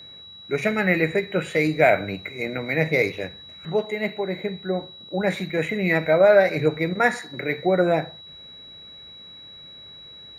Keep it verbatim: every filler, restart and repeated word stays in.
Lo llaman el efecto Zeigarnik, en homenaje a ella. Vos tenés, por ejemplo, una situación inacabada, es lo que más recuerda